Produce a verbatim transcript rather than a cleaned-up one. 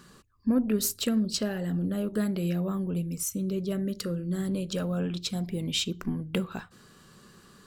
Modus Kyomukyala Munnayuganda eyawangula emisinde gya mmita olunaana egya World Championship mu Doha.